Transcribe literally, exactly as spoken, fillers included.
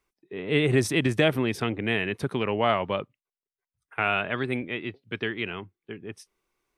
it is it is definitely sunken in. It took a little while, but uh, everything. It, it but there, you know, there, it's